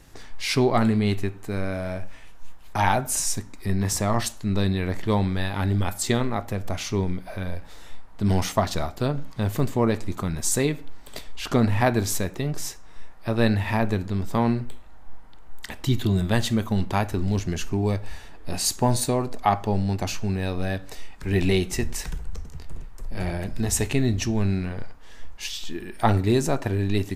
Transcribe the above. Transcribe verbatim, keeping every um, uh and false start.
show animated uh, ads, nëse është ndonjë reklam me animacion, atëherë ta shohim uh, të më shfaqet atë. Në fund fare klikon në save, shkon header settings, edhe në header do të thonë titullin vend që me kon title mund të më shkruaj uh, sponsored apo mund ta shkruani edhe related. Uh, nëse keni gjuhën angleze, atëherë related